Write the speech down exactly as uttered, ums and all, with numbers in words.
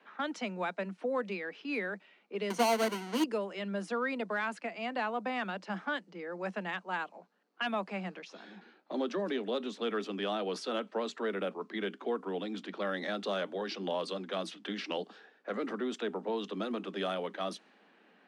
hunting weapon for deer here. It is already legal in Missouri, Nebraska, and Alabama to hunt deer with an atlatl. I'm O K Henderson. A majority of legislators in the Iowa Senate, frustrated at repeated court rulings declaring anti-abortion laws unconstitutional, have introduced a proposed amendment to the Iowa Constitution